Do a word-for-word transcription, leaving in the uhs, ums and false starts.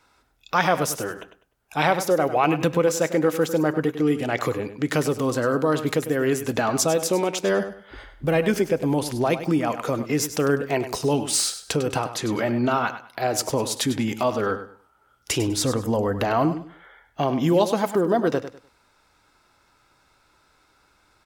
I have us third. I have us third. I wanted to put a second or first in my predictor league, and I couldn't because of those error bars, because there is the downside so much there. But I do think that the most likely outcome is third and close to the top two, and not as close to the other teams sort of lower down. Um, you also have to remember that